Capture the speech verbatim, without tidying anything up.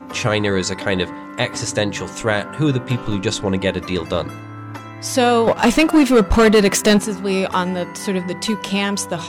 China as a kind of existential threat? Who are the people who just want to get a deal done? So I think we've reported extensively on the sort of the two camps, the